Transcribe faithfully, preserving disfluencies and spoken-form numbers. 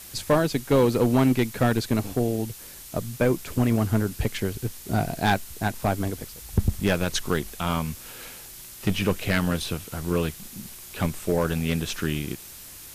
as far as it goes, a one gig card is going to hold about twenty-one hundred pictures if, uh, at at five megapixels. Yeah, that's great. Um, digital cameras have, have really come forward in the industry.